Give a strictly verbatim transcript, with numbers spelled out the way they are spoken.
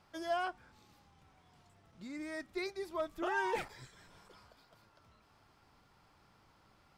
Yeah. You didn't think this one through.